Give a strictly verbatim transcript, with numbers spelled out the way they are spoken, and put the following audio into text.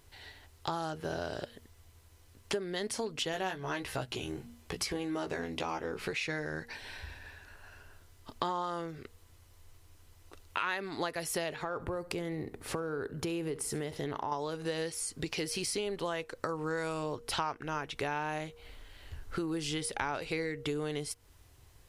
uh, the the mental Jedi mind fucking between mother and daughter, for sure. Um, I'm, like I said, heartbroken for David Smith in all of this, because he seemed like a real top-notch guy who was just out here doing his